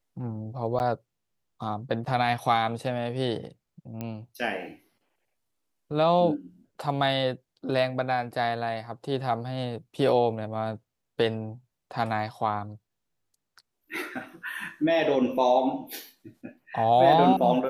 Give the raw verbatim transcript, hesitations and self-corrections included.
อืมเพราะว่าอ่าเป็นทนายความใช่ไหมพี่อืมใช่แล้วอืมทำไมแรงบันดาลใจอะไรครับที่ทำให้พี่โอมเนี่ยมาเป็นทนายความแม่โดนฟ้อง อ๋อ แม่โดนฟ้องโด